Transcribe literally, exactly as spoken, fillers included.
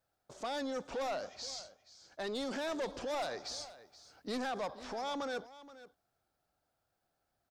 Find your place. And you have a place. You have a prominent